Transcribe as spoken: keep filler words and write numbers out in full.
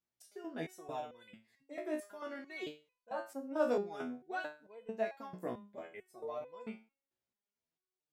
still makes a lot of money. If it's Connor Nate, that's another one. What? Where did that come from? But it's a lot of money.